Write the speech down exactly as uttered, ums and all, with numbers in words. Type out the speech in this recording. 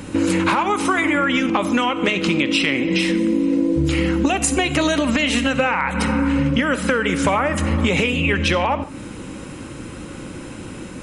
How afraid are you of not making a change? Let's make a little vision of that. You're thirty-five, you hate your job.